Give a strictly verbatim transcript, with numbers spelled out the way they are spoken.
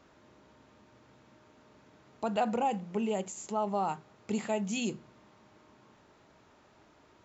подобрать блядь слова приходи